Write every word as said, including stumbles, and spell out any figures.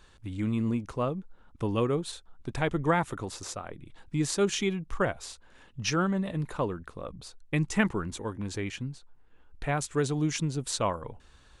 the Union League Club, the Lotos, the Typographical Society, the Associated Press, German and colored clubs, and temperance organizations, passed resolutions of sorrow.